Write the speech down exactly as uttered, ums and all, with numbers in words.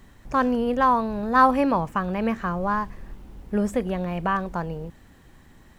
ตอนนี้ลองเล่าให้หมอฟังได้ไหมคะว่ารู้สึกยังไงบ้างตอนนี้